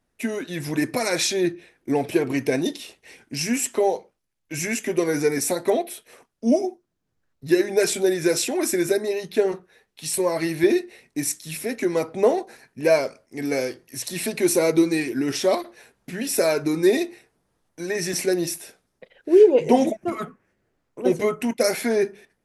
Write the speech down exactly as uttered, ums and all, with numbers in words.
qu'ils ne voulaient pas lâcher l'Empire britannique jusqu'en, jusque dans les années cinquante, où il y a eu une nationalisation et c'est les Américains qui sont arrivés, et ce qui fait que maintenant, la, la- ce qui fait que ça a donné le Shah, puis ça a donné les islamistes. Oui, mais Donc, justement, on vas-y. peut tout à fait